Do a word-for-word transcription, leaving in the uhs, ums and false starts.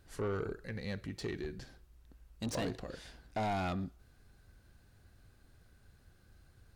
for an amputated Insane. body part. Um,